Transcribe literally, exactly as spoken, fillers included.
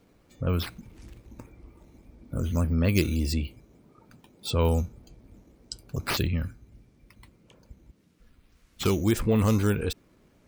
That was that was like mega easy. So let's see here. So with one hundred